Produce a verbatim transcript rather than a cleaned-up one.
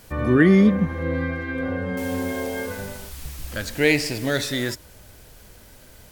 greed. God's grace, His mercy is